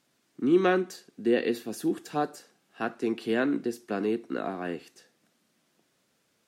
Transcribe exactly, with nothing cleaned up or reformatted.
Niemand, der es versucht hat, hat den Kern des Planeten erreicht.